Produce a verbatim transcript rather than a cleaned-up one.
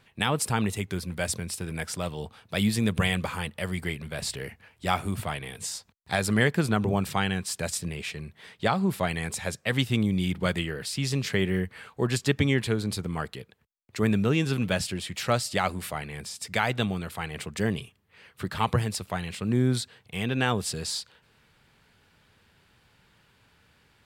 Now it's time to take those investments to the next level by using the brand behind every great investor, Yahoo Finance. As America's number one finance destination, Yahoo Finance has everything you need, whether you're a seasoned trader or just dipping your toes into the market. Join the millions of investors who trust Yahoo Finance to guide them on their financial journey. For comprehensive financial news and analysis,